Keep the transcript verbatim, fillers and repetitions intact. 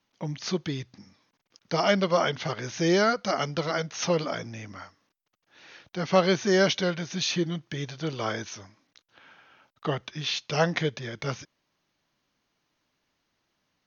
um zu beten. Der eine war ein Pharisäer, der andere ein Zolleinnehmer. Der Pharisäer stellte sich hin und betete leise. Gott, ich danke dir, dass